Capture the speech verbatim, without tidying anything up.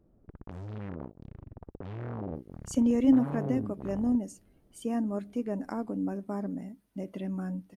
Sinjorino Fradeko plenumis sian mortigan agon malvarme, ne tremante.